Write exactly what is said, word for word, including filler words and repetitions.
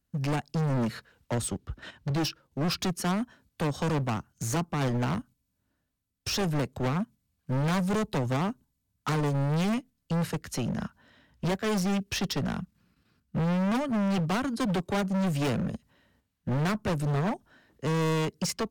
dla innych osób, gdyż łuszczyca to choroba zapalna, przewlekła, nawrotowa, ale nie infekcyjna. Jaka jest jej przyczyna? No, nie bardzo dokładnie wiemy. Na pewno y, istotne